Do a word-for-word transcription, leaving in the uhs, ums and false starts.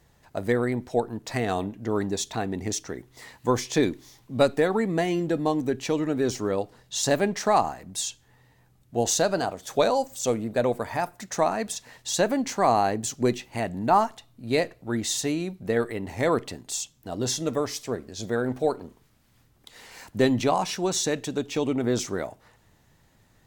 a very important town during this time in history. Verse two, but there remained among the children of Israel seven tribes. Well, seven out of twelve, so you've got over half the tribes. Seven tribes which had not yet received their inheritance. Now listen to verse three. This is very important. Then Joshua said to the children of Israel,